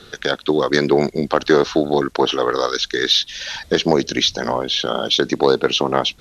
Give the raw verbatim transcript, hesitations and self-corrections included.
que actúa viendo un, un partido de fútbol, pues la verdad es que es, es muy triste, ¿no? Es, uh, ese tipo de personas